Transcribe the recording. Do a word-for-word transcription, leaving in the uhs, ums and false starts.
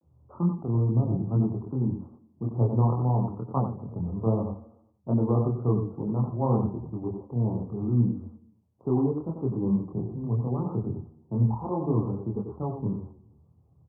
constantly muddy under the trees, which had not long sufficed as an umbrella, and the rubber coats were not warranted to withstand a deluge. So we accepted the invitation with alacrity and paddled over to the Felton.